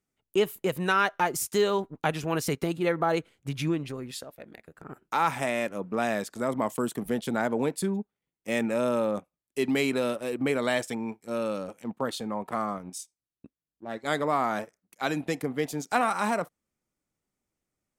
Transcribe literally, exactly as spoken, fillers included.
If if not, I still, I just want to say thank you to everybody. Did you enjoy yourself at MechaCon? I had a blast because that was my first convention I ever went to, and uh, it made a it made a lasting uh impression on cons. Like, I ain't gonna lie, I didn't think conventions. I I had a